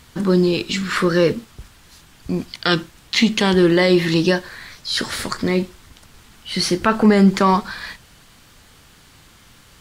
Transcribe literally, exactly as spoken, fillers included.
Abonnez, je vous ferai un putain de live les gars sur Fortnite. Je sais pas combien de temps.